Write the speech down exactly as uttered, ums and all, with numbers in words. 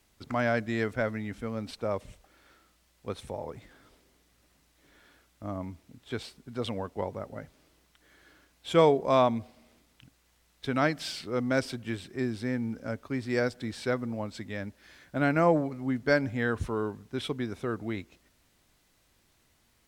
My idea of having you fill in stuff was folly. Um, it just it doesn't work well that way. So um, tonight's uh, message is, is in Ecclesiastes seven once again. And I know we've been here for, this will be the third week.